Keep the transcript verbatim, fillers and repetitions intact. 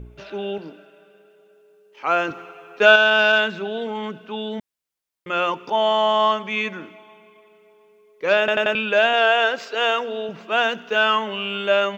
حتى زرتم مقابر كلا سوف تعلمون